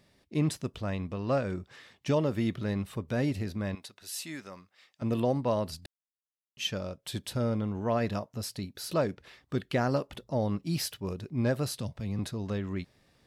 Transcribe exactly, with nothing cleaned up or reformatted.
into the plain below. John of Ibelin forbade his men to pursue them, and the Lombards to turn and ride up the steep slope, but galloped on eastward, never stopping until they reached